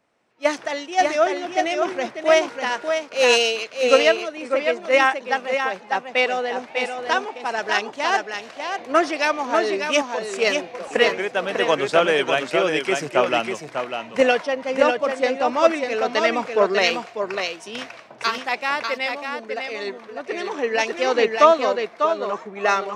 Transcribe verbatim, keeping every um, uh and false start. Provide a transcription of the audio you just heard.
Y hasta el día de hoy no tenemos respuesta. Eh, el gobierno dice que da respuesta, pero de los que estamos para blanquear, no llegamos al diez por ciento. Concretamente, cuando se habla de blanqueo, ¿de qué se está hablando? Del ochenta y dos por ciento móvil, que lo tenemos por ley. ¿Sí? Hasta acá tenemos el, no tenemos el blanqueo de todo, de todo nos jubilamos.